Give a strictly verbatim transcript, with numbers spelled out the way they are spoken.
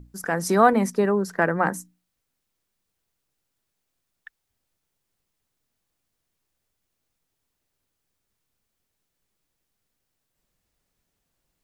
sus canciones, quiero buscar más.